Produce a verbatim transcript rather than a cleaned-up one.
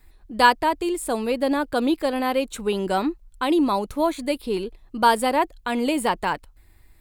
दातातील संवेदना कमी करणारे च्युइंग गम आणि माउथवॉश देखील बाजारात आणले जातात.